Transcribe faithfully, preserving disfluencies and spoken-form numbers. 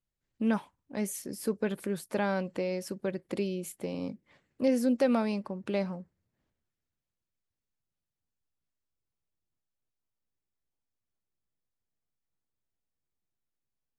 No, es súper frustrante, súper triste. Ese es un tema bien complejo.